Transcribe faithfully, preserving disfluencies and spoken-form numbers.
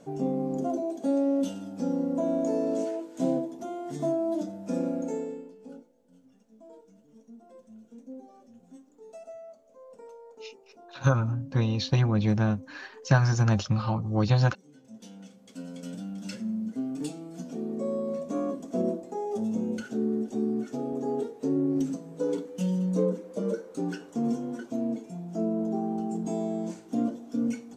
对，所以我觉得这样是真的挺好的。我就是